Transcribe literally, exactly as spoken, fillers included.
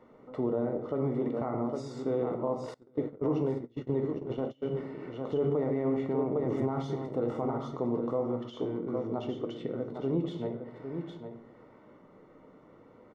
które chronimy Wielkanoc od tych różnych dziwnych rzeczy, które pojawiają się w naszych telefonach komórkowych czy w naszej poczcie elektronicznej.